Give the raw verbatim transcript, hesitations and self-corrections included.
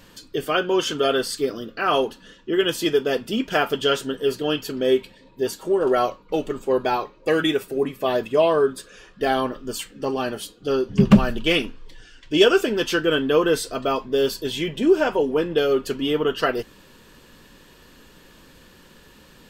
If I motion dot as scaling out, you're going to see that that D PAF adjustment is going to make this corner route open for about thirty to forty-five yards down the, the line of the, the line to gain. The other thing that you're going to notice about this is you do have a window to be able to try to